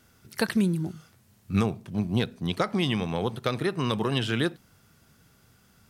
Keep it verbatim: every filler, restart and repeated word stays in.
Как минимум. Ну, нет, не как минимум, а вот конкретно на бронежилет